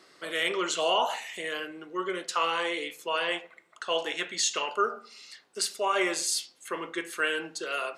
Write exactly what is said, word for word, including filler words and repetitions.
at Anglers Hall, and we're going to tie a fly called the Hippie Stomper. This fly is from a good friend, uh,